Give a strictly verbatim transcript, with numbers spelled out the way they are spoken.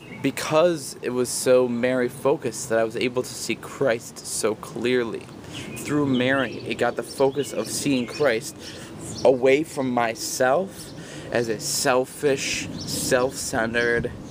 because it was so Mary-focused that I was able to see Christ so clearly. Through Mary, it got the focus of seeing Christ away from myself as a selfish, self-centered,